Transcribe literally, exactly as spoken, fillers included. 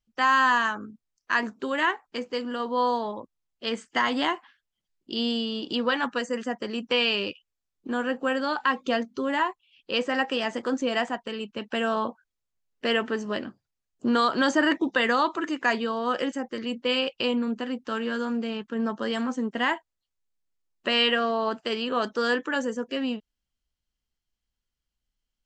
cierta altura, este globo estalla y, y bueno, pues el satélite, no recuerdo a qué altura es a la que ya se considera satélite, pero, pero pues bueno, no, no se recuperó porque cayó el satélite en un territorio donde pues no podíamos entrar, pero te digo, todo el proceso que viví